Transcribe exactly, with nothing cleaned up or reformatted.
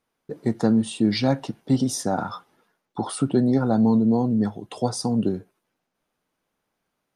La parole est à Monsieur Jacques Pélissard, pour soutenir l'amendement numéro trois cent deux.